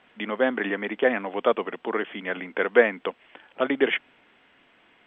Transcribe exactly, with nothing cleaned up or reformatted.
di novembre gli americani hanno votato per porre fine all'intervento. La leadership